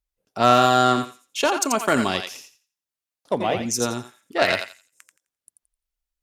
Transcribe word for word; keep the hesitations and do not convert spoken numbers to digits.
Um, shout out to my friend Mike. Oh, Mike. He's uh, yeah.